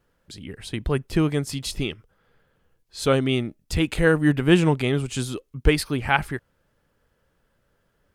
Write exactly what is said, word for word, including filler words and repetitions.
a year. So you played two against each team. So, I mean, take care of your divisional games, which is basically half your